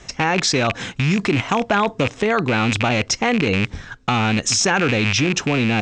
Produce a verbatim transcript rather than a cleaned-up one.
tag sale. You can help out the fairgrounds by attending on Saturday, June twenty-ninth.